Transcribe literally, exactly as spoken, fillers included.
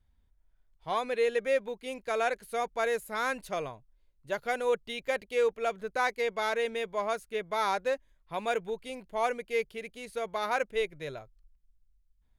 हम railway booking क्लर्कसँ परेशान छलहुँ जखन ओ टिकट के उपलब्धता के बारे मे बहस के बाद हमर बुकिंग फॉर्मकेँ खिड़कीसँ बाहर फेक देलक।